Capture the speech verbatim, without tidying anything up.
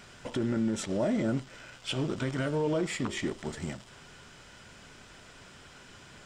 them in this land so that they could have a relationship with him.